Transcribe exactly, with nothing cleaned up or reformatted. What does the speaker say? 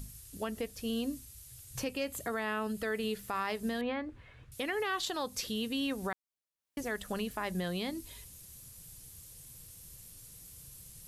one fifteen. Tickets around thirty-five million. International T V revenues are twenty-five million.